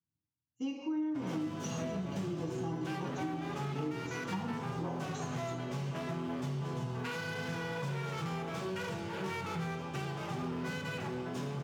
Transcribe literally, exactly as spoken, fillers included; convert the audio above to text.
The aquarium should include a sandy bottom, roots and rocks.